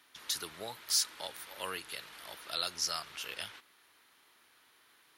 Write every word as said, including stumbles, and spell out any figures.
to the works of Origen of Alexandria.